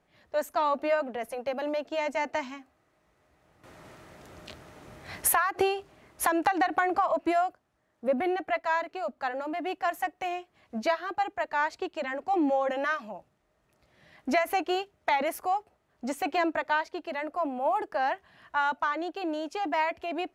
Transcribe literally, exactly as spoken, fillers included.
तो इसका उपयोग ड्रेसिंग टेबल में किया जाता है। साथ ही समतल दर्पण का उपयोग विभिन्न प्रकार के उपकरणों में भी कर सकते हैं जहां पर प्रकाश की किरण को मोड़ना हो, जैसे कि पेरिस्कोप, जिससे कि हम प्रकाश की किरण को मोड़कर पानी के नीचे बैठ के भी